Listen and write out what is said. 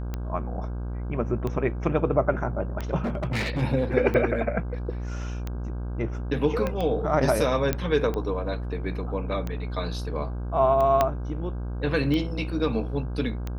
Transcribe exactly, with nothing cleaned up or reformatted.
あの今ずっとそれそれのことばっかり考えてましたで僕も実はあまり食べたことがなくて、ベトコンラーメンに関しては。あ地元やっぱりニンニクがもう本当に